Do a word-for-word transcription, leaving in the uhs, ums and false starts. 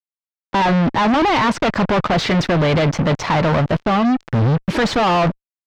Um, I want to ask a couple of questions related to the title of the film. Mm-hmm. First of all,